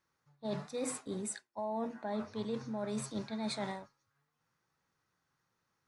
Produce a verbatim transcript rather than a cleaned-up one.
Hedges is owned by Philip Morris International.